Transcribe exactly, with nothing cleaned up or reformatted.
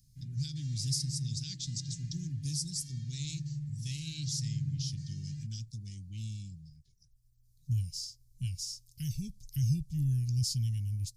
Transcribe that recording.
And we're having resistance to those actions because we're doing business the way they say we should do it and not the way we want to do it. Yes, yes. I hope I hope you were listening and understanding.